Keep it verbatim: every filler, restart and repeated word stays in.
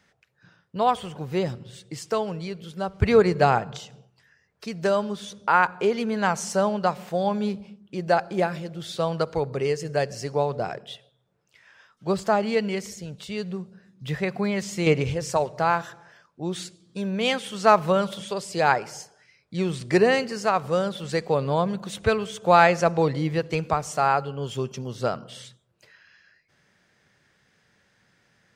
Nossos governos estão unidos na prioridade que damos à eliminação da fome e, da, e à redução da pobreza e da desigualdade. Gostaria, nesse sentido, de reconhecer e ressaltar os imensos avanços sociais e os grandes avanços econômicos pelos quais a Bolívia tem passado nos últimos anos.